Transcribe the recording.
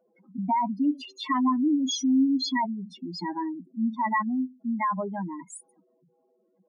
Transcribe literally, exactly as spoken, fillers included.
در یک کلمه شوم شریک می‌شوند. این کلمه بی‌نوایان است.